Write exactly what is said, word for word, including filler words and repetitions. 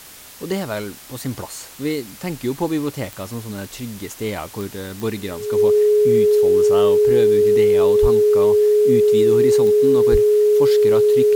Og det er vel på sin plass. Vi tenker jo på biblioteker som sånne trygge steder hvor borgerne skal få utfolde seg og prøve ut ideer og tanker og utvide horisonten, og hvor forskere trygt